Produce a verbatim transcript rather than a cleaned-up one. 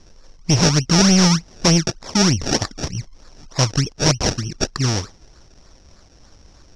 We have a glimmering faint cooling factory of the absolute pure.